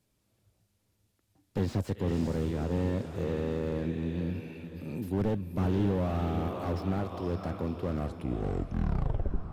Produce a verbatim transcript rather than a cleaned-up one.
Pentsatzeko denborarik gabe, e, gure balioa hausnartu eta kontuan hartu.